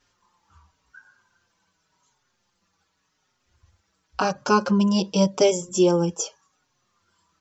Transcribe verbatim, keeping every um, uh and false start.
А как мне это сделать?